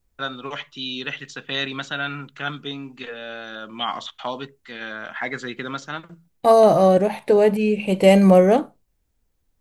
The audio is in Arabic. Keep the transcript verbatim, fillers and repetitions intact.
مثلا روحتي رحله سفاري مثلا كامبينج آه، مع اصحابك آه، حاجه زي كده مثلا؟ اه اه رحت وادي حيتان مرة.